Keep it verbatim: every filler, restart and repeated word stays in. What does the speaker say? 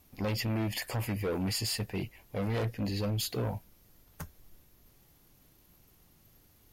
He later moved to Coffeyville, Mississippi, where he opened his own store.